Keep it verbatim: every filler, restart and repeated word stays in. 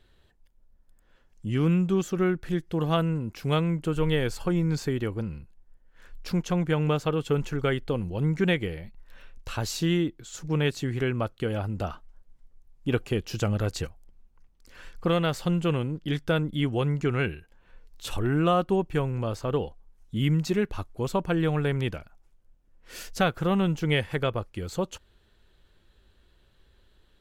윤두수를 필두로 한 중앙조정의 서인 세력은 충청 병마사로 전출가 있던 원균에게 다시 수군의 지휘를 맡겨야 한다, 이렇게 주장을 하죠. 그러나 선조는 일단 이 원균을 전라도 병마사로 임지를 바꿔서 발령을 냅니다. 자, 그러는 중에 해가 바뀌어서